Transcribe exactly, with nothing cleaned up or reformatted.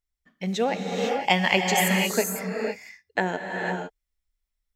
enjoy. And I just some quick uh,